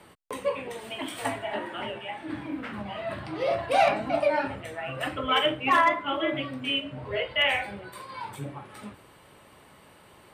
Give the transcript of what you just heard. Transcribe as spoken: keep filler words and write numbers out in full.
That's a lot of beautiful colors. They can see right there.